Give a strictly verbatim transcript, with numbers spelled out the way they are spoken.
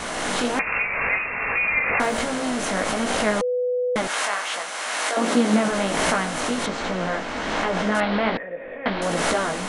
She tried to amuse her in a careless fashion, though he had never made fine speeches to her, as nine men would have done.